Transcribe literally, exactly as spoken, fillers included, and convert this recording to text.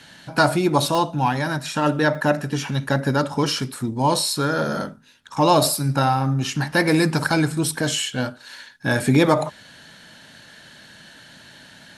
حتى في باصات معينة تشتغل بيها بكارت، تشحن الكارت ده تخش في الباص، آه، خلاص انت مش محتاج ان انت تخلي فلوس كاش آه، في جيبك.